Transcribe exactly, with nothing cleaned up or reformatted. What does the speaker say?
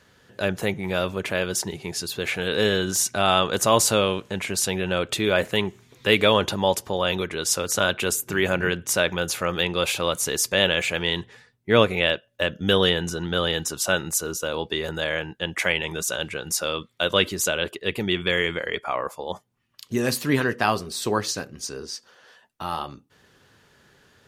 I'm thinking of, which I have a sneaking suspicion it is. Um, it's also interesting to note, too, I think they go into multiple languages. So it's not just three hundred segments from English to, let's say, Spanish. I mean, you're looking at, at millions and millions of sentences that will be in there and, and training this engine. So like you said, it, it can be very, very powerful. Yeah, that's three hundred thousand source sentences. Um,